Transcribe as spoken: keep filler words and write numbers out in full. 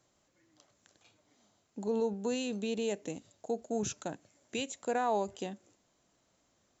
голубые береты кукушка петь караоке